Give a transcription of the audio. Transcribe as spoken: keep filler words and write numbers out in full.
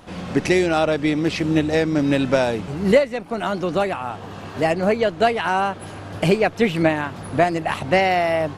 بتلاقيهم قريبين مش من الام من الباي. لازم يكون عنده ضيعه، لانه هي الضيعه هي بتجمع بين الاحباب